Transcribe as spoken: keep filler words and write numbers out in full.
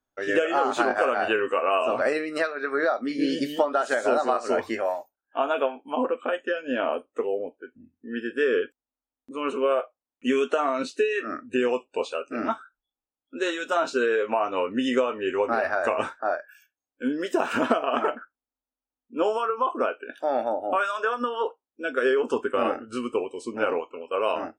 左の後ろから逃げるから。そうか、エルビーにひゃくごじゅうブイ は右一本出しやから、マフラー基本。あ、なんかマフラー書いてやんねや、とか思って見てて、その人が U ターンして出ようとしたってな。うん、で、U ターンして、まあ、あの、右側見えるわけやんか。はいはいはい、見たら、ノーマルマフラーやってね。うんうんうん、あれなんであんな、なんかええ音ってか、うん、ずぶと音すんのやろうって思ったら、うん、